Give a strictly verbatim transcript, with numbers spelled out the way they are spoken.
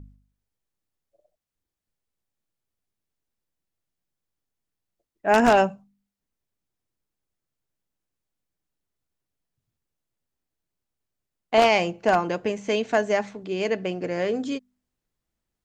Aham. É, então, daí eu pensei em fazer a fogueira bem grande